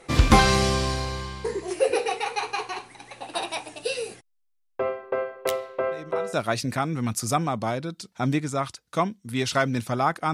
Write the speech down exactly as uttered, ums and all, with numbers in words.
Eben alles erreichen kann, wenn man zusammenarbeitet, haben wir gesagt, komm, wir schreiben den Verlag an.